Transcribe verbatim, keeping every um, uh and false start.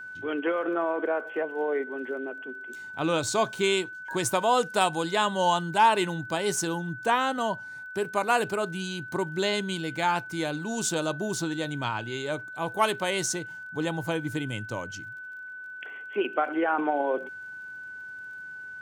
Buongiorno, grazie a voi, buongiorno a tutti. Allora, so che questa volta vogliamo andare in un paese lontano per parlare però di problemi legati all'uso e all'abuso degli animali. A, a quale paese vogliamo fare riferimento oggi? Sì, parliamo